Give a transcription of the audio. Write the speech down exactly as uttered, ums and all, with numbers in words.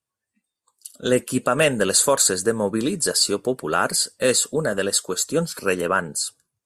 L'equipament de les forces de mobilització populars és una de les qüestions rellevants.